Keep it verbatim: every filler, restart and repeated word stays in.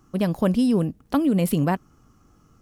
อย่างคนที่อยู่ต้องอยู่ในสิ่งแวด